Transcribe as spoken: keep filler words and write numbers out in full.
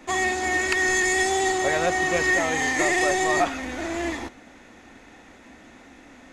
Okay, that's the best Cali we've got so far.